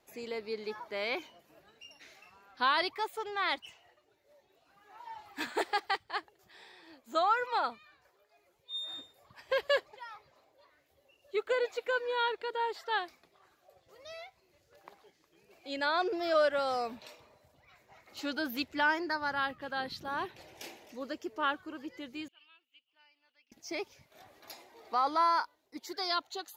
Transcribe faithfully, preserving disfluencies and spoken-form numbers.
ile birlikte. Harikasın Mert. Zor mu? Yukarı çıkamıyor arkadaşlar. Bu ne? İnanmıyorum. Şurada zipline de var arkadaşlar. Buradaki parkuru bitirdiği zaman zipline'a da gidecek. Vallahi üçü de yapacaksın